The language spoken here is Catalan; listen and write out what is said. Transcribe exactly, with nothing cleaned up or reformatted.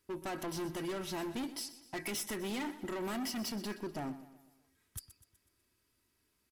Culpat els anteriors àmbits, aquesta via roman sense executar.